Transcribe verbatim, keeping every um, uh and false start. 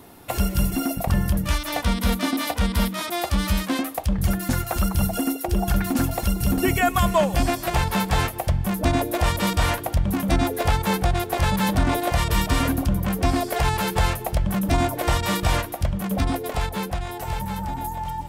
Mambo.